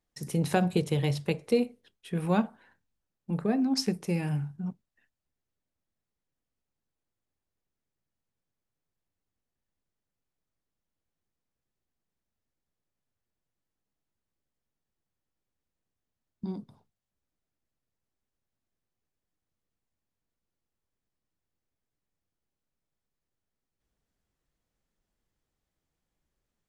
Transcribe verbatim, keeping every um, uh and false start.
C'était une femme qui était respectée, tu vois. Donc ouais, non, c'était... euh, mm,